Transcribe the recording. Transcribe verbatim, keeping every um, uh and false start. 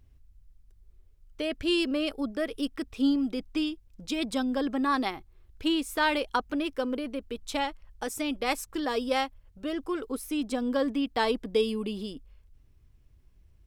ते फ्ही में उद्धर इक थीम दित्ती जे जंगल बनाना ऐ फ्ही साढ़े अपने कमरे दे पिच्छै असें डैस्क लाइयै बिल्कुल उस्सी जंगल दी टाइप देई उड़ी ही